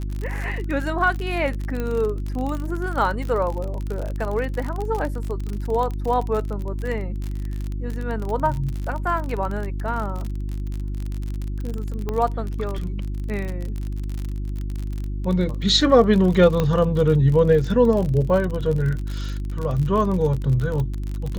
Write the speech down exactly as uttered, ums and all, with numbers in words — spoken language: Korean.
요즘 하기에 그 좋은 수준은 아니더라고요. 그 약간 어릴 때 향수가 있어서 좀 좋아 좋아 보였던 거지. 요즘엔 워낙 짱짱한 게 많으니까 그래서 좀 놀랐던 기억이. 네. 어, 근데 피씨마비 노기 하던 사람들은 이번에 새로 나온 모바일 버전을 별로 안 좋아하는 것 같던데 어, 어떻게